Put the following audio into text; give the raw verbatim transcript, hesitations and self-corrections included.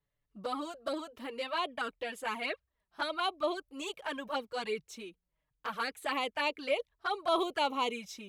बहुत बहुत धन्यवाद, डॉक्टर साहेब! हम आब बहुत नीक अनुभव करैत छी। अहाँक सहायताक लेल हम बहुत आभारी छी।